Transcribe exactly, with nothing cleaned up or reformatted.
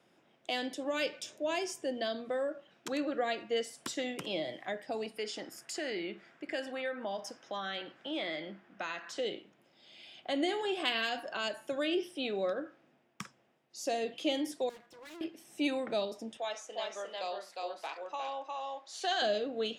And to write twice the number, we would write this two n, our coefficient's two, because we are multiplying n by two. And then we have uh, three fewer. So Ken scored three fewer goals than twice the number of goals scored by Paul. So we